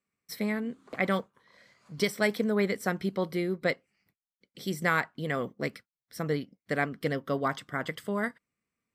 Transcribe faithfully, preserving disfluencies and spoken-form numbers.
fan. I don't dislike him the way that some people do, but he's not, you know, like somebody that I'm going to go watch a project for.